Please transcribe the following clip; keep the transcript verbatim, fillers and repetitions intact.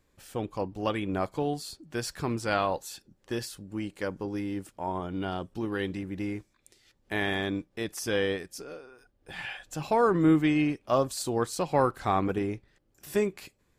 a film called Bloody Knuckles. This comes out this week, I believe, on uh, Blu-ray and D V D. And it's a it's a it's a horror movie of sorts, a horror comedy. Think